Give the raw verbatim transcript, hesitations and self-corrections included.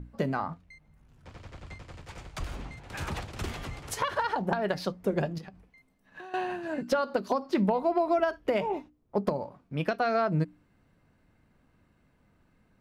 ってんな。ダメだ、ショットガンじゃ。ちょっとこっちボコボコだって。おっと、味方がぬ、